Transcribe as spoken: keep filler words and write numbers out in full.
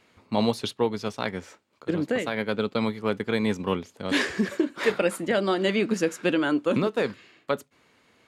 mamos išsprogusios akys. Rimtai? Pasakė, kad rytoj mokykloje tikrai neis brolis. Tai, tai prasidėjo nuo nevykusių eksperimentų. Nu taip, pats